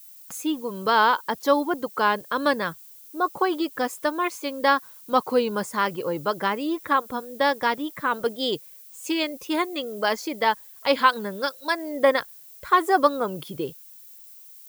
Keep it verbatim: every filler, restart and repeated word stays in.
ꯑꯁꯤꯒꯨꯝꯕ ꯑꯆꯧꯕ ꯗꯨꯀꯥꯟ ꯑꯃꯅ ꯃꯈꯣꯏꯒꯤ ꯀꯁꯇꯃꯔꯁꯤꯡꯗ ꯃꯈꯣꯏ ꯃꯁꯥꯒꯤ ꯑꯣꯏꯕ ꯒꯥꯔꯤ ꯈꯥꯝꯐꯝꯗ ꯒꯥꯔꯤ ꯈꯥꯝꯕꯒꯤ ꯁꯦꯟ ꯊꯤꯍꯟꯅꯤꯡꯕ ꯑꯁꯤꯗ ꯑꯩꯍꯥꯛꯅ ꯉꯛꯃꯟꯗꯅ ꯊꯥꯖꯕ ꯉꯝꯈꯤꯗꯦ ꯫